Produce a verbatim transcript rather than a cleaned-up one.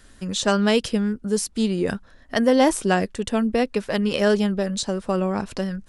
shall make him the speedier, and the less like to turn back if any alien band shall follow after him.